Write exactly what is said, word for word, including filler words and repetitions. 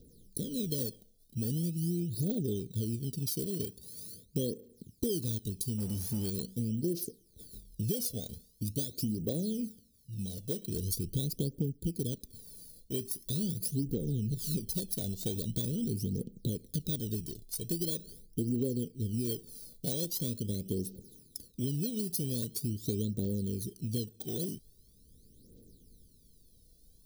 I don't know about many of you, how, or how you even consider it, but big opportunity here, and this, this one is brought to you by my book, Literacy Prospector. Pick it up, which I actually don't even touch on for what biology in it, but I probably do. So pick it up, if you read it, review it. Now let's talk about this. When you're reaching out to, say, one owners, the great